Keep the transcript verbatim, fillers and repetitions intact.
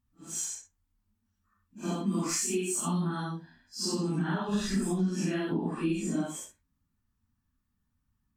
dat, dat het nog steeds allemaal zo normaal wordt gevonden, terwijl we ook weten dat